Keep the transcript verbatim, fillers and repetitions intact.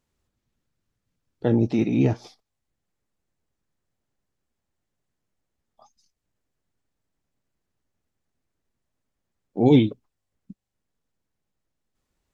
Permitiría. Uy,